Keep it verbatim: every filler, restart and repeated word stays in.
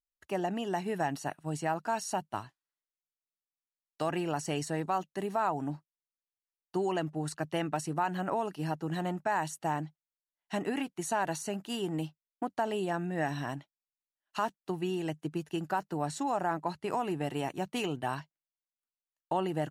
kellä millä hyvänsä voisi alkaa sataa. Torilla seisoi Valtteri Vaunu. Tuulenpuuska tempasi vanhan olkihatun hänen päästään. Hän yritti saada sen kiinni, mutta liian myöhään. Hattu viiletti pitkin katua suoraan kohti Oliveria ja Tildaa. Oliver